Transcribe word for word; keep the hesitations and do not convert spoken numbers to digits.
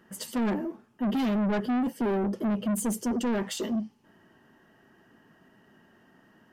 furrow, again working the field in a consistent direction.